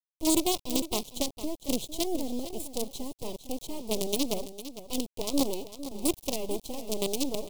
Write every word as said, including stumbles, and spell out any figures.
पूर्व आणि पाश्चात्य ख्रिश्चन धर्म इस्टरच्या तारखेच्या गणनेवर आणि त्यामुळे गुड फ्रायडेच्या गणनेवर